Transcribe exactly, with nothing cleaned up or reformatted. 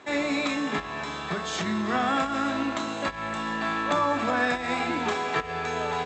but you run away.